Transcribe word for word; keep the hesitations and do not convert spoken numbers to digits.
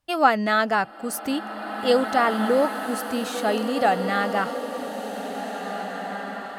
वा नागा कुस्ती एउटा लोक कुस्ती शैली र नागा